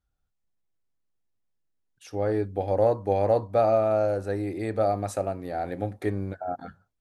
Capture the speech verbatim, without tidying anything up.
شوية بهارات بهارات بقى زي ايه بقى مثلا؟ يعني ممكن